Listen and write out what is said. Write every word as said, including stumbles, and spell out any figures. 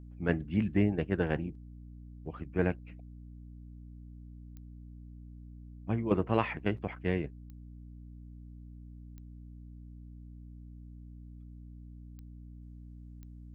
منديل بيننا كده غريب، واخد بالك؟ ايوه ده طلع حكايته حكايه.